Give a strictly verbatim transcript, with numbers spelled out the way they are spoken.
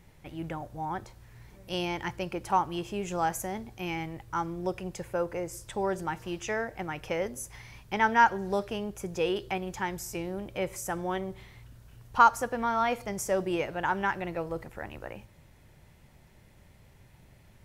that you don't want. And I think it taught me a huge lesson, and I'm looking to focus towards my future and my kids. And I'm not looking to date anytime soon. If someone pops up in my life, then so be it, but I'm not gonna go looking for anybody.